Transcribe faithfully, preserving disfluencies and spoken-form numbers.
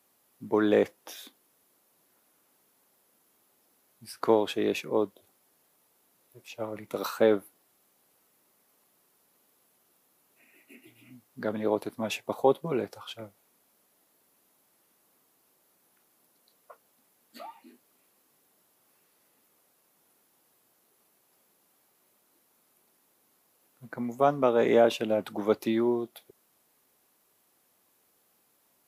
בולט. נזכור שיש עוד, אפשר להתרחב, גם לראות את מה שפחות בולט עכשיו. וכמובן בראייה של התגובתיות,